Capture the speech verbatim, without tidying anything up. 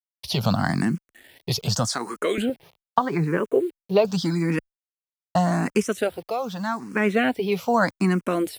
van Arnhem. Dus is dat zo gekozen? Allereerst welkom. Leuk dat jullie er zijn. Uh, is dat zo gekozen? Nou, wij zaten hiervoor in een pand